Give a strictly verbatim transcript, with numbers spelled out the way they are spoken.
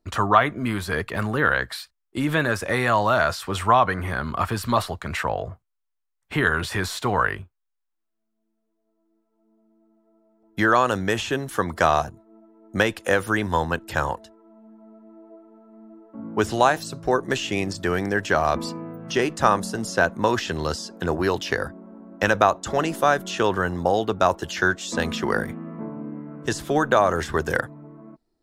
to write music and lyrics, even as A L S was robbing him of his muscle control. Here's his story. You're on a mission from God. Make every moment count. With life support machines doing their jobs, Jay Thompson sat motionless in a wheelchair, and about twenty-five children mulled about the church sanctuary. His four daughters were there.